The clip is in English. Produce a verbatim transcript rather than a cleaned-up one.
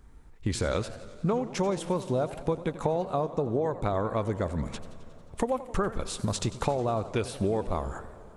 He says, no choice was left but to call out the war power of the government. For what purpose must he call out this war power?